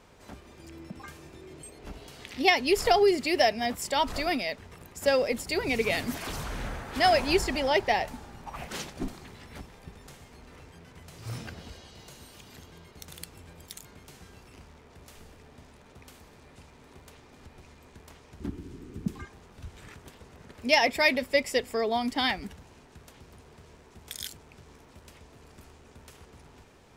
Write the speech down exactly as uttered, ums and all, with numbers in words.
Yeah, it used to always do that, and I stopped doing it. So, it's doing it again. No, it used to be like that. Yeah, I tried to fix it for a long time.